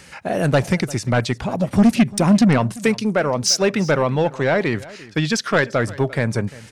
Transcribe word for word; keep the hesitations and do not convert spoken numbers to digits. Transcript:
And they think it's this magic part. But what have you done to me? I'm thinking better, I'm sleeping better, I'm more creative. So you just create those bookends, and